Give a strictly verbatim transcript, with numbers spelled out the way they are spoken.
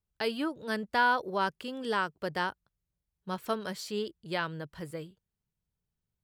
ꯑꯌꯨꯛ ꯉꯟꯇꯥ ꯋꯥꯀꯤꯡ ꯂꯥꯛꯄꯗ ꯃꯐꯝ ꯑꯁꯤ ꯌꯥꯝꯅ ꯐꯖꯩ꯫